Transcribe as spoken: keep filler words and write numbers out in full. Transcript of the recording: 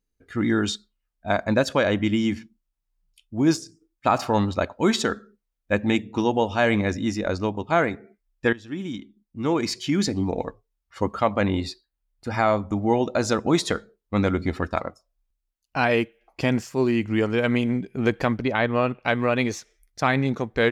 careers. Uh, and that's why I believe with platforms like Oyster that make global hiring as easy as local hiring, there's really no excuse anymore for companies to have the world as their oyster when they're looking for talent. I can fully agree on that. I mean, the company I'm, run, I'm running is tiny in compar-